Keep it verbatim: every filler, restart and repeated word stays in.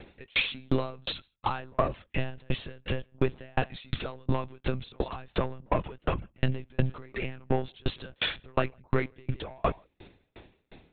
that she loves, I love. And I said that with that, she fell in love with them, so I fell in love with them. And they've been great animals, just uh, they're like a great big dog.